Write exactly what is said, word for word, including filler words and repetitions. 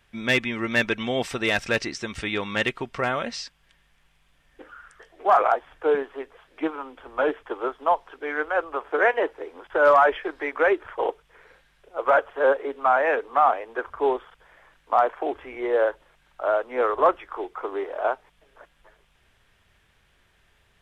maybe remembered more for the athletics than for your medical prowess? Well, I suppose it's given to most of us not to be remembered for anything, so I should be grateful. But uh, in my own mind, of course, my forty-year uh, neurological career